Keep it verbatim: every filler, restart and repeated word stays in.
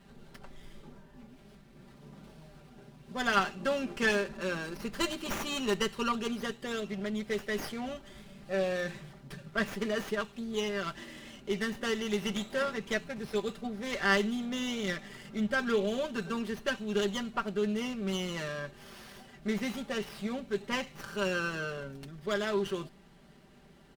Voilà, donc euh, euh, c'est très difficile d'être l'organisateur d'une manifestation, euh, de passer la serpillière et d'installer les éditeurs, et puis après de se retrouver à animer une table ronde. Donc j'espère que vous voudrez bien me pardonner mes, euh, mes hésitations peut-être, euh, voilà, aujourd'hui.